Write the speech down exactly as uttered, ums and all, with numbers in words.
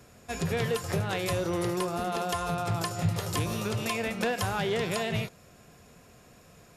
மக்களுக்காய் அருள்வார் எங்கும் நிறைந்த நாயகனே